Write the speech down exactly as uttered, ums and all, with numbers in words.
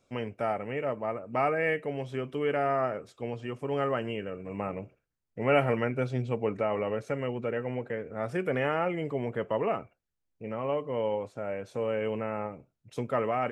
Comentar, mira, vale, vale como si yo tuviera, como si yo fuera un albañil, hermano. Y mira, realmente es insoportable. A veces me gustaría como que, así, tenía a alguien como que para hablar. Y no, loco, o sea, eso es una, es un calvario.